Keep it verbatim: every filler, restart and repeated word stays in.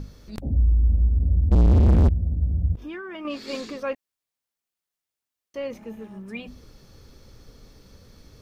hear anything because I says because the wreath